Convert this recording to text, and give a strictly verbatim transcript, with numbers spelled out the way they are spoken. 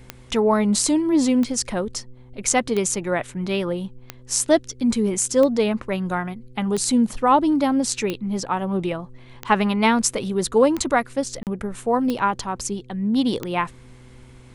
Mister Warren soon resumed his coat, accepted his cigarette from Daly, slipped into his still damp rain garment, and was soon throbbing down the street in his automobile, having announced that he was going to breakfast and would perform the autopsy immediately after.